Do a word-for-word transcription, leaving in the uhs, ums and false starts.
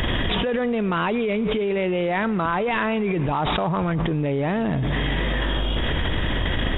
ఈశ్వరుణ్ణి మాయ ఏం చేయలేదయ్యా, మాయ ఆయనకి దాసోహం అంటుందయ్యా.